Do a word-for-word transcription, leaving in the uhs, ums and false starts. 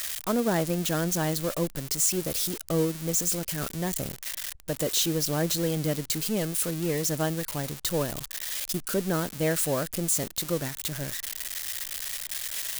On arriving, John's eyes were opened to see that he owed Missus Lecount nothing, but that she was largely indebted to him for years of unrequited toil. He could not, therefore, consent to go back to her.